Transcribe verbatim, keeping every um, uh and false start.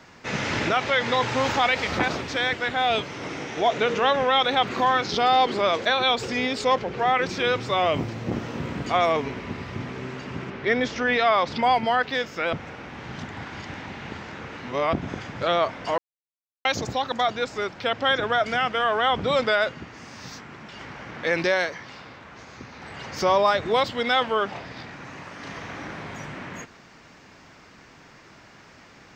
Nothing, no proof how they can cash a check. They have, what they're driving around. They have cars, jobs, uh, L L Cs, sole proprietorships, um, um, industry, uh, small markets. Uh, but uh, all right, let's talk about this uh, campaign. That right now they're around doing that, and that. So like, once we never.